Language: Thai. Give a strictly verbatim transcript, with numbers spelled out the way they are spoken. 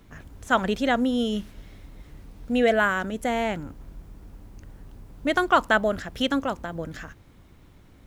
สองอาทิตย์ที่แล้วมีมีเวลาไม่แจ้งไม่ต้องกรอกตาบนค่ะพี่ต้องกรอกตาบนค่ะ